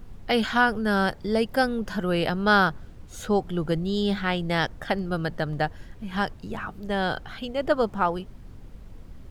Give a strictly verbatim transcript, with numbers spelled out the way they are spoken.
ꯑꯩꯍꯥꯛꯅ ꯂꯩꯀꯪ ꯊꯔꯣꯏ ꯑꯃ ꯁꯣꯛꯂꯨꯒꯅꯤ ꯍꯥꯏꯅ ꯈꯟꯕ ꯃꯇꯝꯗ ꯑꯩꯍꯥꯛ ꯌꯥꯝꯅ ꯍꯩꯅꯗꯕ ꯐꯥꯎꯢ ꯫